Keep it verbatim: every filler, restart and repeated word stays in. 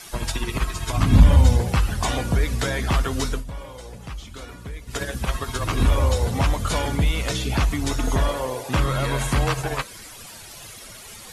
I'm a big bag hunter with the bow. She got a big bag, never drop a low. Mama called me and she happy with the grow. Never ever fall for it.